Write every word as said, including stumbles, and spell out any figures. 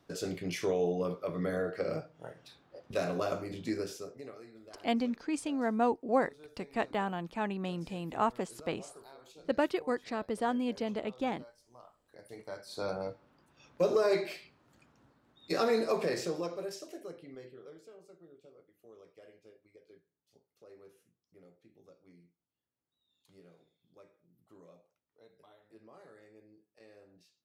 that's in control of, of America. Right. That allowed me to do this, you know. Even that. And increasing remote work to cut down on county-maintained office space. The budget workshop is on the agenda again. I think that's, uh... But like, yeah, I mean, okay, so look, but I still think like you make your, it sounds like we were talking about before, like getting to, we get to play with, you know, people that we, you know, like grew up admiring, admiring and, and